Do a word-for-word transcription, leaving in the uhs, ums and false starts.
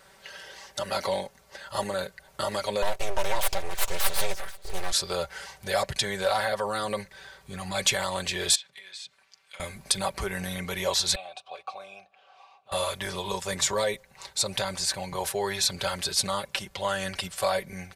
I'm not going. I'm gonna. I'm not gonna let anybody else down my faces either. You know, so the the opportunity that I have around them, you know, my challenge is is um, to not put it in anybody else's hands. Play clean. Uh, do the little things right. Sometimes it's going to go for you. Sometimes it's not. Keep playing. Keep fighting.